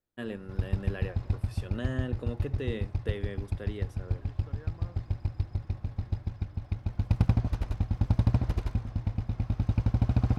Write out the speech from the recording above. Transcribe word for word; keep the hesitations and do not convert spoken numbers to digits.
en, en el área profesional? ¿Cómo que te, te gustaría Me saber? gustaría más,